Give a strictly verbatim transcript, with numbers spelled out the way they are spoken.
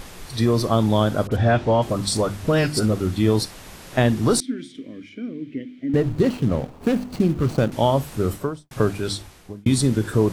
Deals online up to half off on select plants and other deals. And listeners to our show get an additional fifteen percent off their first purchase when using the code